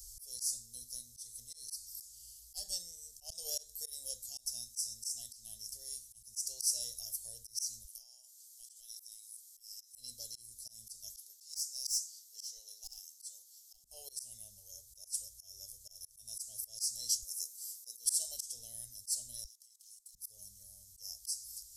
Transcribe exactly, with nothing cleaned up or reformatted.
hopefully some new things you can use. I've been on the web creating web content since nineteen ninety-three and can still say I've hardly seen it all, much of anything, and anybody who claims an expertise in this is surely lying. So I'm always learning on the web. That's what I love about it, and that's my fascination with it, that there's so much to learn and so many other people who can fill in your own gaps.